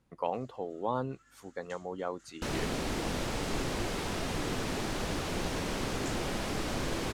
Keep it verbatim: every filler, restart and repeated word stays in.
港島灣附近有冇幼稚園？